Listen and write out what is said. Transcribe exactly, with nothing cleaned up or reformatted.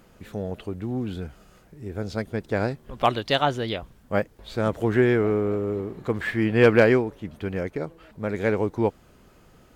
Ils font entre douze et vingt-cinq mètres carrés. On parle de terrasse d'ailleurs. Ouais, c'est un projet, euh, comme je suis né à Blériot, qui me tenait à cœur, malgré le recours.